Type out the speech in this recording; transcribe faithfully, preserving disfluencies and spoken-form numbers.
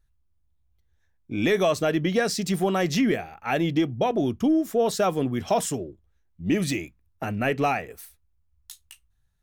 Lagos na the biggest city for Nigeria and e dey bubble two four seven with hustle, music and nightlife.